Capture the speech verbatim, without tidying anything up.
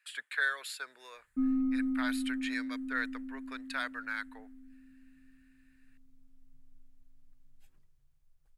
Mister Carol Cymbala and Pastor Jim up there at the Brooklyn Tabernacle.